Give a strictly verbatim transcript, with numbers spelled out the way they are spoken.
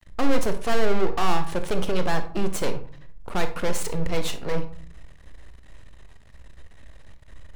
"Oh, what a fellow you are for thinking about eating," cried Chris impatiently.